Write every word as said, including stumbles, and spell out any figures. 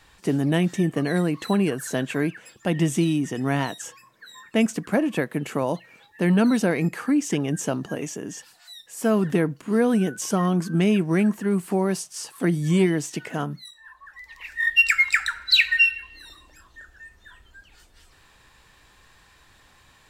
in the nineteenth and early twentieth century by disease in rats. Thanks to predator control, their numbers are increasing in some places. So their brilliant songs may ring through forests for years to come.